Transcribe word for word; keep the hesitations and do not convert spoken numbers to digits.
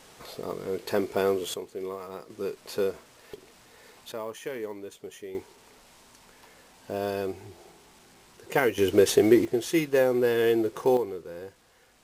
I don't know, ten pounds or something like that. That uh, so I'll show you on this machine. Um, the carriage is missing, but you can see down there in the corner there